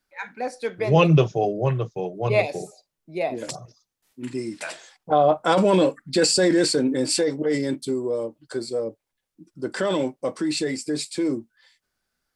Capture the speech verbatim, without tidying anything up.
I'm blessed to have been wonderful, here. wonderful, wonderful. Yes, yes. Yeah, indeed. Uh, I want to just say this and, and segue into, uh, because uh, the Colonel appreciates this too.